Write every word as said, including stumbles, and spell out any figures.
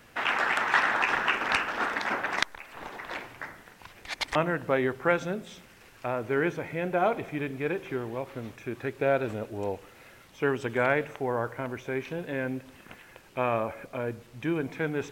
Honored by your presence. Uh, there is a handout. If you didn't get it, you're welcome to take that, and it will serve as a guide for our conversation. And uh, I do intend this